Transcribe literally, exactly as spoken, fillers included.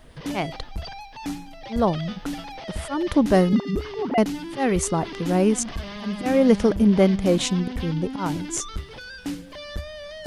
Head. Long. The frontal bone, head very slightly raised, and very little indentation between the eyes.